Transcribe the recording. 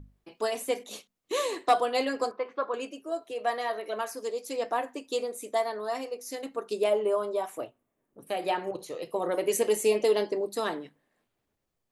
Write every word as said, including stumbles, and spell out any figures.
Puede ser que, para ponerlo en contexto político, que van a reclamar sus derechos y aparte quieren citar a nuevas elecciones porque ya el León ya fue. O sea, ya mucho. Es como repetirse presidente durante muchos años.